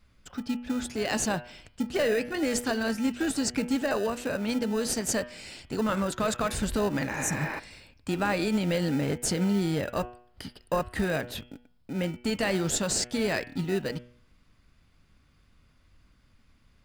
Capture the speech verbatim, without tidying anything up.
Skulle de pludselig, altså, de bliver jo ikke minister, og lige pludselig skal de være ordfører og mene det modsatte, så det kunne man måske også godt forstå, men altså, det var indimellem temmelig op, opkørt, men det der jo så sker i løbet af de